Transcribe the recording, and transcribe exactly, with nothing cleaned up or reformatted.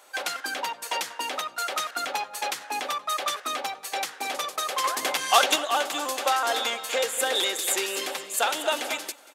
अर्जुन अजूबा लिखे सले सिंह संगम